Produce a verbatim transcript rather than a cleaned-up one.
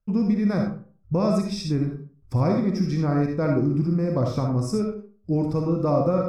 olduğu bilinen bazı kişilerin faili meçhul cinayetlerle öldürülmeye başlanması ortalığı daha da